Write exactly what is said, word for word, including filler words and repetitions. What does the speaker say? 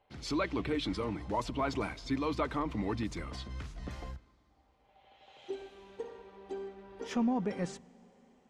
Select locations only while supplies last. See Lowe's dot com for more details. شما به اسم